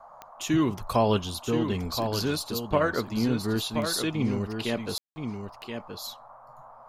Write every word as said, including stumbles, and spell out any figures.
Two of the college's buildings exist as part of the university's City North campus.